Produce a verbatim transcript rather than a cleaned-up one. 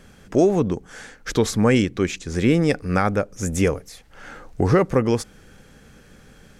поводу, что с моей точки зрения надо сделать. Уже проголосовали